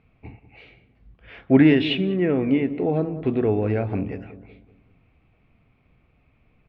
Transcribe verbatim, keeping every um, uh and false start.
우리의 심령이 또한 부드러워야 합니다.